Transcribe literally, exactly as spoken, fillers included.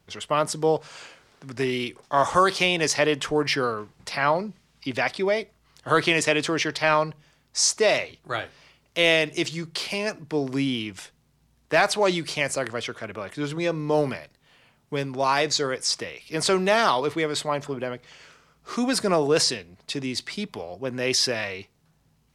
is responsible. The a hurricane is headed towards your town. Evacuate. A hurricane is headed towards your town. Stay. Right. And if you can't believe, that's why you can't sacrifice your credibility, because there's going to be a moment when lives are at stake. And so now, if we have a swine flu epidemic, who is going to listen to these people when they say,